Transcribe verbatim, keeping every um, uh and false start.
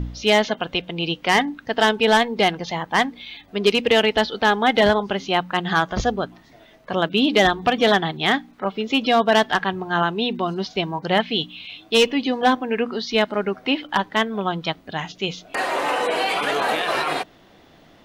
usia seperti pendidikan, keterampilan, dan kesehatan menjadi prioritas utama dalam mempersiapkan hal tersebut. Terlebih dalam perjalanannya, Provinsi Jawa Barat akan mengalami bonus demografi, yaitu jumlah penduduk usia produktif akan melonjak drastis.